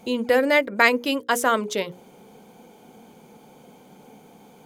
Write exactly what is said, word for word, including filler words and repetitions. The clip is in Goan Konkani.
इंटरनॅट बँकिंग आसा आमचें.